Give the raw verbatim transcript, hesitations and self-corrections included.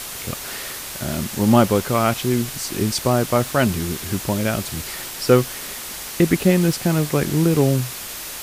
Um, well, my boycott actually was inspired by a friend who who pointed out to me. So it became this kind of like little